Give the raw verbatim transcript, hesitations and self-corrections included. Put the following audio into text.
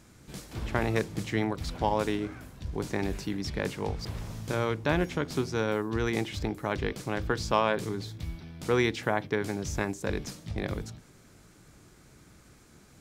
trying to hit the DreamWorks quality within a T V schedule. So Dinotrux was a really interesting project. When I first saw it, it was really attractive in the sense that it's, you know, it's